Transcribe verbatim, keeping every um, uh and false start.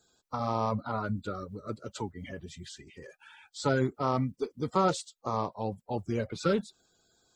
um, and uh, a, a talking head, as you see here. So um, the, the first uh, of, of the episodes